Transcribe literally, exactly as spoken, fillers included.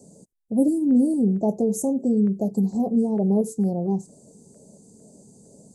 What do you mean that there's something that can help me out emotionally at a restaurant?